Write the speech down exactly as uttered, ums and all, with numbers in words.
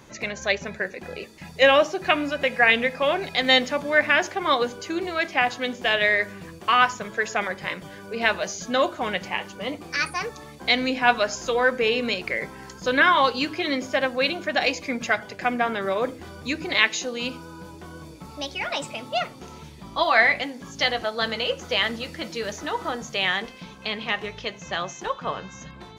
It's going to slice them perfectly. It also comes with a grinder cone, and then Tupperware has come out with two new attachments that are awesome for summertime. We have a snow cone attachment. Awesome. And we have a sorbet maker. So now you can, instead of waiting for the ice cream truck to come down the road, you can actually make your own ice cream. Yeah. Or instead of a lemonade stand, you could do a snow cone stand and have your kids sell snow cones.